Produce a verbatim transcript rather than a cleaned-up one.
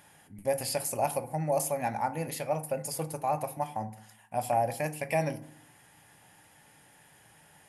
بيت الشخص الآخر وهم أصلا يعني عاملين إشي غلط، فأنت صرت تتعاطف معهم. فعرفت، فكان